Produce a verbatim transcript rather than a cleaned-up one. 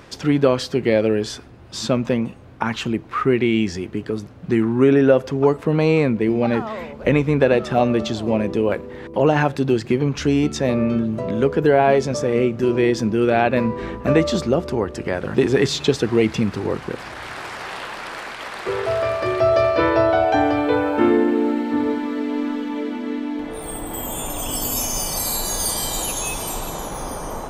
Three dogs together is something actually pretty easy because they really love to work for me and they want to, anything that I tell them, they just want to do it. All I have to do is give them treats and look at their eyes and say, hey, do this and do that, and, and they just love to work together. It's, it's just a great team to work with.